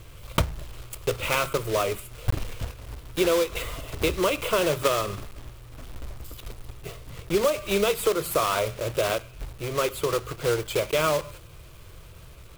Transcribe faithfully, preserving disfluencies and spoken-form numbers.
the path of life, you know, it it might kind of um, you might you might sort of sigh at that. You might sort of prepare to check out.